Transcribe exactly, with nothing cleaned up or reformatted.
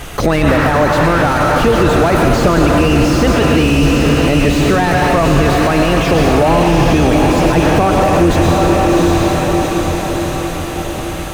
claimed that Alex Murdaugh killed his wife and son to gain sympathy and distract from his financial wrongdoings. I thought that was